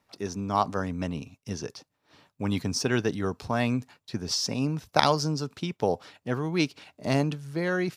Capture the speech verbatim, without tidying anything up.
is not very many, is it? When you consider that you're playing to the same thousands of people every week, and very